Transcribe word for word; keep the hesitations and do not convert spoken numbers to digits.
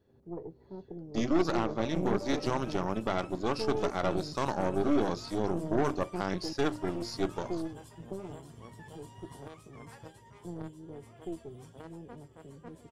دیروز اولین بازی جام جهانی برگزار شد و عربستان آبروی آسیا رو برد و پنج صفر به روسیه باخت.